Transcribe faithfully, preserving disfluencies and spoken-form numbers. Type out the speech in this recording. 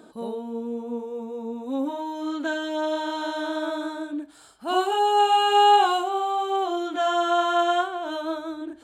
Hold on, hold